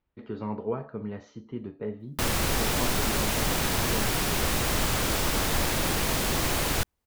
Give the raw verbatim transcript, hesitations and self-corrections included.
Quelques endroits, comme la cité de Pavie,